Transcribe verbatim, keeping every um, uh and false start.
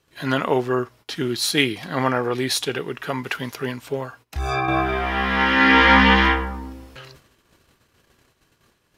and then over to C. And when I released it, it would come between three and four.